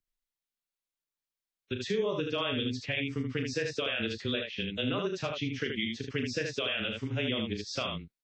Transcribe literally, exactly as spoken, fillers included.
The two other diamonds came from Princess Diana's collection, another touching tribute to Princess Diana from her youngest son.